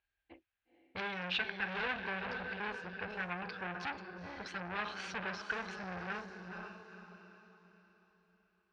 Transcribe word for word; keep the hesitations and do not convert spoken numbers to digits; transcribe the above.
Et à chaque période, l'entreprise peut faire un autre audit pour savoir si le score s'améliore ou non.